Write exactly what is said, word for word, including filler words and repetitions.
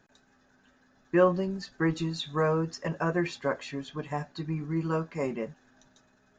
Buildings, bridges, roads and other structures would have to be relocated.